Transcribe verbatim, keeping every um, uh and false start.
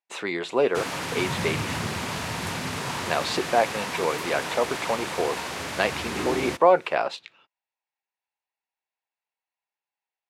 Three years later, aged eighty-three. Now sit back and enjoy the October twenty-fourth, nineteen forty-eight broadcast